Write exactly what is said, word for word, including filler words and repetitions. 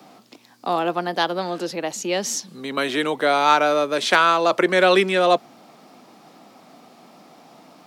Hola, bona tarda, moltes gràcies. M'imagino que ara de deixar la primera línia de la